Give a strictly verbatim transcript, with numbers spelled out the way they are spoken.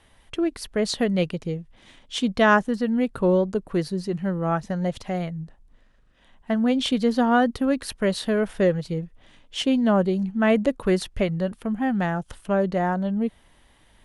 To express her negative, she darted and recoiled the quizzes in her right and left hand, and when she desired to express her affirmative, she, nodding, made the quiz pendant from her mouth flow down and re-